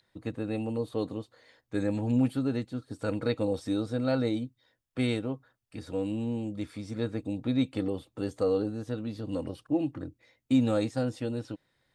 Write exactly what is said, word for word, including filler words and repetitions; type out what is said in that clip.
que tenemos nosotros, tenemos muchos derechos que están reconocidos en la ley, pero que son difíciles de cumplir y que los prestadores de servicios no los cumplen y no hay sanciones